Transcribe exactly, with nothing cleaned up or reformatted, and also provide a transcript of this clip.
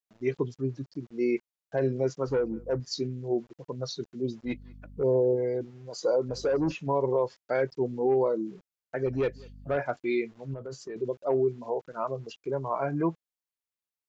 بياخد الفلوس دي كتير ليه؟ هل الناس مثلا اللي قبل سنه بتاخد نفس الفلوس دي؟ آه، ما سأل- ما سألوش مرة في حياتهم هو الحاجة ديت رايحة فين؟ هم بس يا دوبك أول ما هو كان عمل مشكلة مع أهله